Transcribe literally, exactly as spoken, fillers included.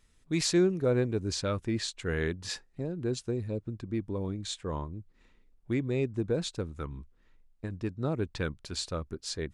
We soon got into the southeast trades, and as they happened to be blowing strong, we made the best of them, and did not attempt to stop at Saint